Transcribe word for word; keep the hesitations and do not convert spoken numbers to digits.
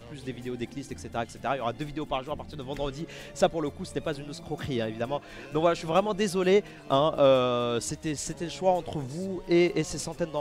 plus des vidéos déclistes, et cetera, et cetera. Il y aura deux vidéos par jour à partir de vendredi. Ça, pour le coup, ce n'est pas une escroquerie, hein, évidemment. Donc voilà, je suis vraiment désolé. Hein, euh, c'était, c'était le choix entre vous et, et ces centaines d'enfants.